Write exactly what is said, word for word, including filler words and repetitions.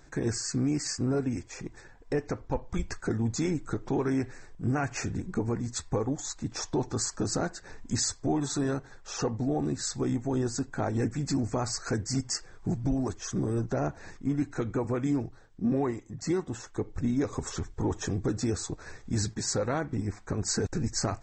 такая смесь наречий. Это попытка людей, которые начали говорить по-русски, что-то сказать, используя шаблоны своего языка. Я видел вас ходить в булочную, да, или, как говорил мой дедушка, приехавший, впрочем, в Одессу из Бессарабии в конце тридцатых